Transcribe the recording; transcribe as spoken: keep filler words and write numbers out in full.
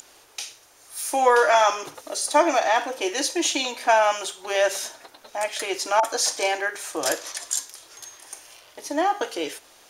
For, um, I was talking about applique, this machine comes with, actually it's not the standard foot, it's an applique.